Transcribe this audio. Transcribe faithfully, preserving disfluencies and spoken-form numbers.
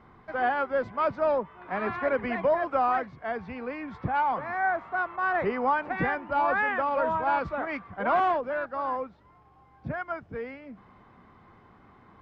To have this muzzle, and it's going to be Bulldogs as he leaves town. There's the money. He won ten thousand dollars last week. And oh, there goes Timothy